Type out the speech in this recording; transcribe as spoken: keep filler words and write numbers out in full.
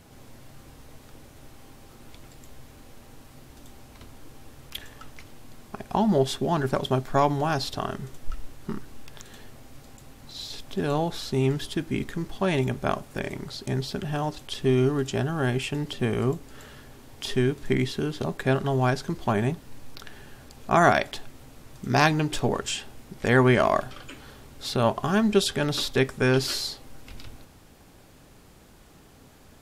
I almost wonder if that was my problem last time. Hmm. Still seems to be complaining about things. Instant health two, regeneration two, two pieces. Okay, I don't know why it's complaining. Alright, Magnum Torch. There we are. So I'm just going to stick this